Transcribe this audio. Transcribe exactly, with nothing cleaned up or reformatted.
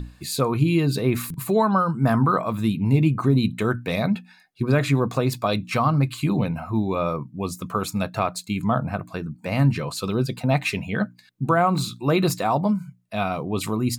So he is a f- former member of the Nitty Gritty Dirt Band. He was actually replaced by John McEwen, who uh, was the person that taught Steve Martin how to play the banjo. So there is a connection here. Brown's latest album uh, was released